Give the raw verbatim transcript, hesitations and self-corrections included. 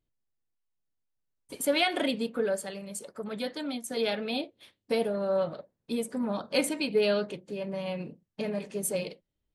Sí, se veían ridículos al inicio, como yo también soy ARMY, pero y es como ese video que tienen en el que se